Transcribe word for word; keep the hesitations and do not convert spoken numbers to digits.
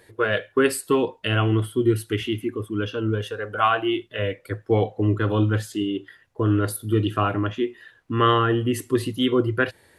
Que questo era uno studio specifico sulle cellule cerebrali e che può comunque evolversi con studio di farmaci, ma il dispositivo di per